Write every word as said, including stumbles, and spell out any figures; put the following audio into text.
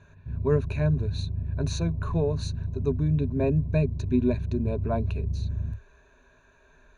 were of canvas, and so coarse that the wounded men begged to be left in their blankets.